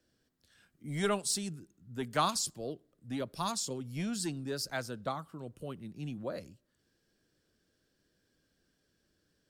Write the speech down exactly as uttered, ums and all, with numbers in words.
You don't see the gospel, the apostle, using this as a doctrinal point in any way.